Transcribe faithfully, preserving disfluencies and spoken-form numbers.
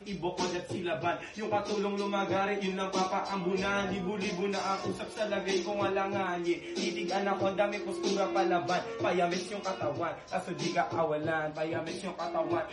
Ibokod at silaban, yung katulong lumagari, yun lang papaambunan. Libu-libu na ang usap sa lagay kong alangan. Titigan ako, dami postura palaban. Payamis yung katawan, kaso di ka awalan. Payamis yung katawan.